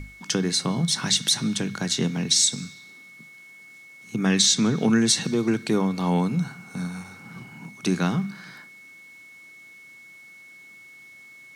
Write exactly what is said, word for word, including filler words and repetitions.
육 절에서 사십삼 절까지의 말씀, 이 말씀을 오늘 새벽을 깨어 나온 우리가